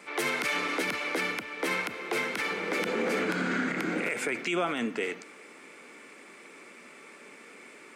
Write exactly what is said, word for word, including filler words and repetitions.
Efectivamente.